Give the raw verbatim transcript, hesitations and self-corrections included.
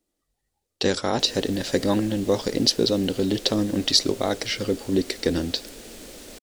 Der Rat hat in der vergangenen Woche insbesondere Litauen und die Slowakische Republik genannt.